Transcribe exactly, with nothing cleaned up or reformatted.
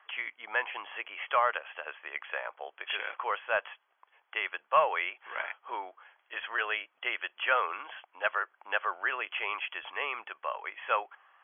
you, you mentioned Ziggy Stardust as the example, because, sure. of course, that's David Bowie, right. who is really David Jones, never never really changed his name to Bowie. So